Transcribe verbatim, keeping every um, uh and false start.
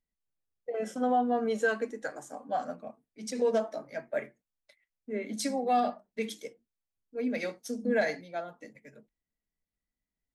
で、そのまま水あげてたらさ、まあなんか、イチゴだったの、やっぱり。で、イチゴができて、もう今よっつぐらい実がなってんだけど、